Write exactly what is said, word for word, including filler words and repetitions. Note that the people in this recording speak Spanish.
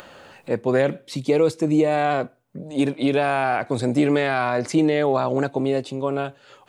Eh, poder, si quiero este día ir, ir a consentirme al cine o a una comida chingona